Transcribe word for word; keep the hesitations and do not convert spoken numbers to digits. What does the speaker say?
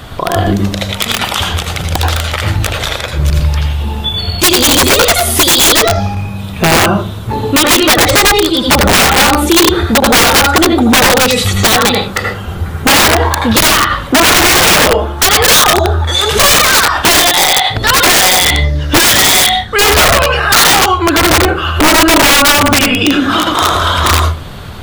Maybe better than you eat the bouncy, the water's gonna grow in your stomach. What? Yeah. No! I know! Stop! We're going out! Oh my god, we're gonna have a baby.